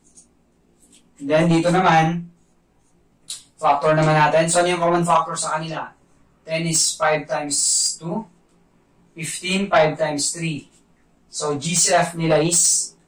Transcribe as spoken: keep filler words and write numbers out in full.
Then, dito naman, factor naman natin. So, ano yung common factor sa kanila? ten is five times two. fifteen, five times three. So, G C F nila is